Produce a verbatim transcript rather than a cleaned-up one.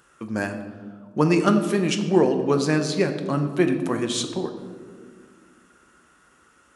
of man, when the unfinished world was as yet unfitted for his support.